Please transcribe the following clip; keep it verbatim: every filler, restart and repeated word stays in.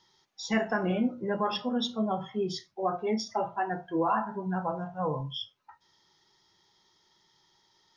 Certament, llavors correspon al fisc o a aquells que el fan actuar de donar bones raons.